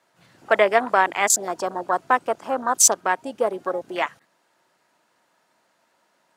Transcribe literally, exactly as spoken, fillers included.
Pedagang B N S sengaja membuat paket hemat serba tiga ribu rupiah.